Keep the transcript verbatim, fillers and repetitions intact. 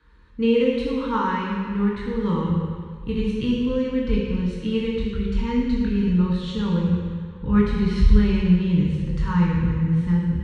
Neither too high nor too low, it is equally ridiculous either to pretend to be the most showy or to display the meanest attire in an assembly.